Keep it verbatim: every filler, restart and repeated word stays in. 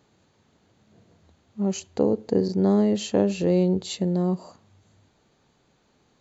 а что ты знаешь о женщинах